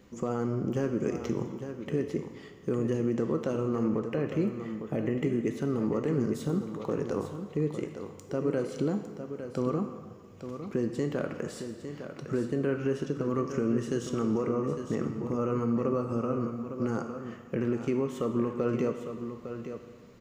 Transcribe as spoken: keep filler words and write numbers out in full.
one जहाँ भी रही ठीक अच्छे और जहाँ भी दब तार नंबरटा ये आइडेंटिफिकेशन नंबर रे मेंशन करदेव ठीक अच्छे तापर आसला तुम प्रेजेंट एड्रेस प्रेजेंट एड्रेस रे तुम प्रेमिसेस नंबर नेम घर नंबर बा घर ना ये लिखब सब लोकालिटी ऑफ सब लोकालिटी ऑफ